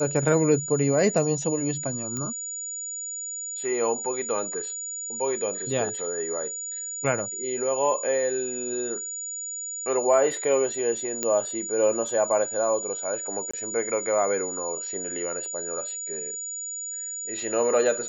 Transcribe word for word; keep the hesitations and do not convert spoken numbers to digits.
sea, que Revolut por Ibai también se volvió español, ¿no? Sí, o un poquito antes. Un poquito antes, Ya. de hecho, de Ibai. Claro. Y luego el, el Wise creo que sigue siendo así, pero no sé, aparecerá otro, ¿sabes? Como que siempre creo que va a haber uno sin el I V A en español, así que... Y si no, bro, ya te